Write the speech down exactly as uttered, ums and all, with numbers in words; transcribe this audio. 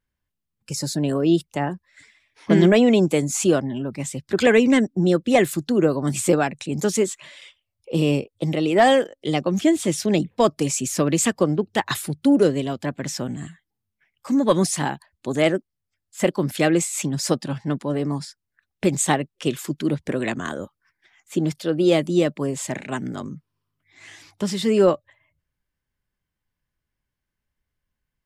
que sos un egoísta, cuando mm. no hay una intención en lo que haces. Pero claro, hay una miopía al futuro, como dice Barclay. Entonces, eh, en realidad, la confianza es una hipótesis sobre esa conducta a futuro de la otra persona. ¿Cómo vamos a poder ser confiables si nosotros no podemos pensar que el futuro es programado? Si nuestro día a día puede ser random. Entonces yo digo,